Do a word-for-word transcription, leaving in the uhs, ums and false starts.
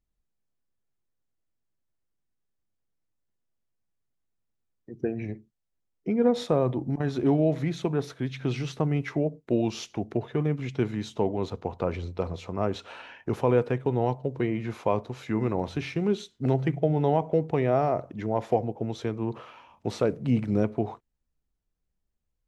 Entendi. Engraçado, mas eu ouvi sobre as críticas justamente o oposto, porque eu lembro de ter visto algumas reportagens internacionais. Eu falei até que eu não acompanhei de fato o filme, não assisti, mas não tem como não acompanhar de uma forma como sendo um side gig, né?